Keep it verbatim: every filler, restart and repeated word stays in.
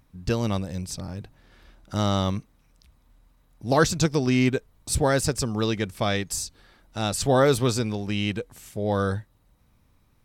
Dillon on the inside. Um, Larson took the lead. Suarez had some really good fights. Uh, Suarez was in the lead for